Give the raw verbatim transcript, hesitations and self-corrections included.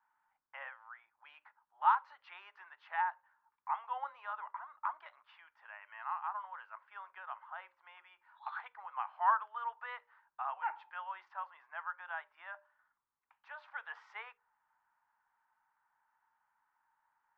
every week. Lots of Jades in the chat. I'm going the other. I'm I'm getting cute today, man. I, I don't know what it is. I'm feeling good. I'm hyped. Maybe I'm kicking with my heart a little bit, uh, which Bill always tells me is never a good idea. Just for the sake.